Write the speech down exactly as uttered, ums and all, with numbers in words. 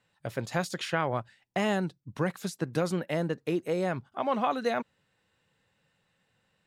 a fantastic shower, and breakfast that doesn't end at eight a.m. I'm on holiday. I'm